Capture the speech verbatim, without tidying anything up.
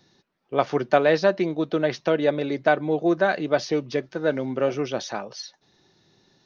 La fortalesa ha tingut una història militar moguda i va ser objecte de nombrosos assalts.